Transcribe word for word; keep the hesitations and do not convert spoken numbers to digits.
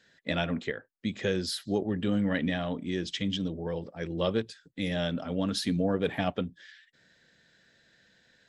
And I don't care, because what we're doing right now is changing the world. I love it, and I want to see more of it happen.